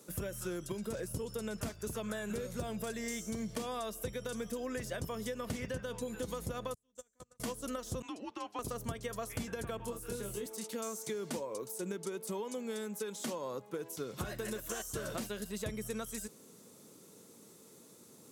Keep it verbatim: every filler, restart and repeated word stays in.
Fresse, Bunker ist tot und ein Takt ist am Ende. Mit langweiligen Bars, Digga, damit hol ich einfach hier noch jeder der Punkte. Was laberst du, da kam das raus in der Stunde Udo, was das Mike ja was wieder kaputt ist. Ja richtig krass geboxt, deine Betonungen sind Schrott, bitte halt deine Fresse. Hast du richtig angesehen, dass diese